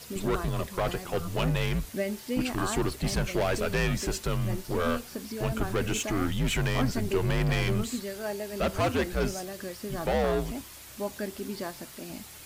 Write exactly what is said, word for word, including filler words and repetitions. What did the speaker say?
was working on a project called OneName, which was a sort of decentralized identity system where one could register usernames and domain names. That project has evolved